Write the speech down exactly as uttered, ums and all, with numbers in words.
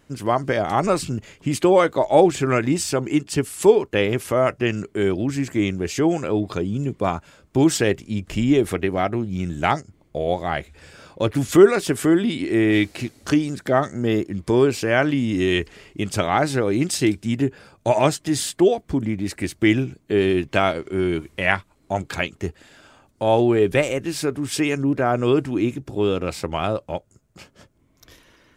Vamberg Andersen, historiker og journalist, som indtil få dage før den øh, russiske invasion af Ukraine var bosat i Kiev, for det var du i en lang årrække. Og du følger selvfølgelig øh, krigens gang med en både særlig øh, interesse og indsigt i det, og også det storpolitiske spil, øh, der øh, er omkring det. Og øh, hvad er det så, du ser nu, der er noget, du ikke bryder dig så meget om?